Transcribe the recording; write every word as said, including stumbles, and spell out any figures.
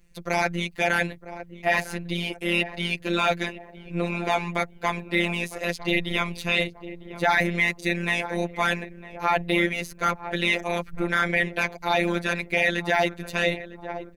प्राधिकरण S D A T के लग नुंगंबक्कम टेनिस स्टेडियम छै, जाहि में चेन्नई ओपन आ डेविस कप प्ले ऑफ टूर्नामेंटक आयोजन कैल जाइत छै।